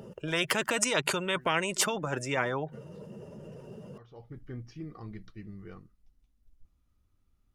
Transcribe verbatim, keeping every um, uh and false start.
लेखक जी अखियुनि में पाणी छो भरिजी आयो? Auch mit Benzin angetrieben werden.